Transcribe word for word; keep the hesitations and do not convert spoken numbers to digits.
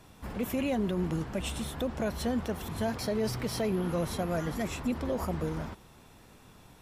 Референдум был, почти сто процентов за Советский Союз голосовали, значит, неплохо было.